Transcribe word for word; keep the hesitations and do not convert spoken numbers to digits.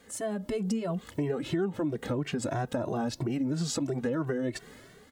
It's a big deal. And, you know, hearing from the coaches at that last meeting, this is something they're very excited